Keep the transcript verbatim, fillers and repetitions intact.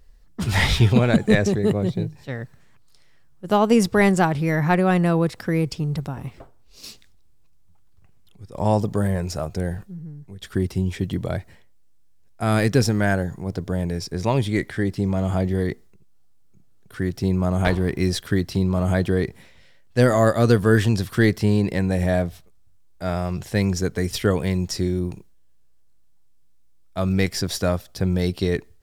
You want to ask me a question? Sure. With all these brands out here, how do I know which creatine to buy? With all the brands out there, mm-hmm. which creatine should you buy? Uh, it doesn't matter what the brand is. As long as you get creatine monohydrate, creatine monohydrate is creatine monohydrate. There are other versions of creatine, and they have um, things that they throw into a mix of stuff to make it